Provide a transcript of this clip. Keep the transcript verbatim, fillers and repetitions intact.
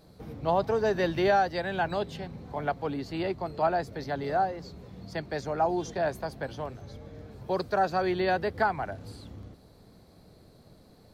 Nosotros desde el día de ayer en la noche, con la policía y con todas las especialidades, se empezó la búsqueda de estas personas por trazabilidad de cámaras.